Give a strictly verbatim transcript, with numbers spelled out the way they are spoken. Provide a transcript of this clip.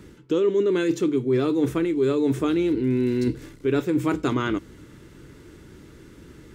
Todo el mundo me ha dicho que cuidado con Fanny, cuidado con Fanny, mmm, pero hacen falta manos.